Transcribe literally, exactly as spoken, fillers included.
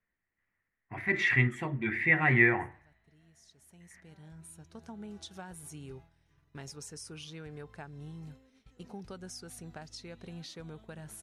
En fait, je serais une sorte de ferrailleur. Estava triste, sem esperança, totalmente vazio. Mas você surgiu em meu caminho e com toda a sua simpatia preencheu meu coração.